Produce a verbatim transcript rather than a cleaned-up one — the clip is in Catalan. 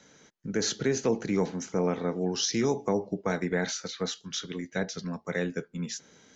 Després del triomf de la Revolució va ocupar diverses responsabilitats en l'aparell administratiu.